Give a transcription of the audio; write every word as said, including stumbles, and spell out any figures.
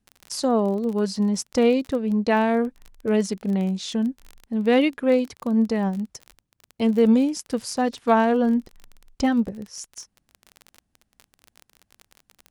Saul was in a state of entire resignation and very great content in the midst of such violent tempests.